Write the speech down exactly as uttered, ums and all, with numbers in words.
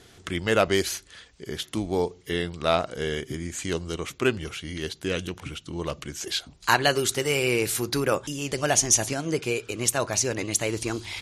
primera vez estuvo en la eh, edición de los premios y este año pues estuvo la princesa. Ha hablado usted de futuro y tengo la sensación de que en esta ocasión, en esta edición,